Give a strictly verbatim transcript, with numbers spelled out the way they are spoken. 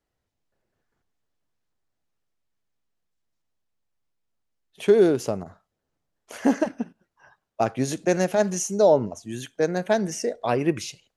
Tüh sana. Bak Yüzüklerin Efendisi'nde olmaz. Yüzüklerin Efendisi ayrı bir şey.